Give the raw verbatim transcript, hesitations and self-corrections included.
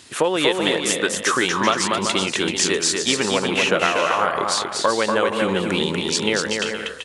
Fully admits this tree must continue to exist even when we shut our eyes, or when no human being is near it.